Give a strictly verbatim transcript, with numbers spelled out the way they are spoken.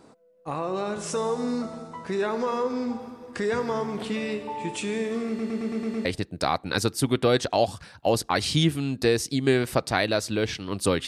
Ağlarsam kıyamam, kıyamam ki küçüğüm. Daten, also zu gut Deutsch auch aus Archiven des E-Mail-Verteilers löschen und solche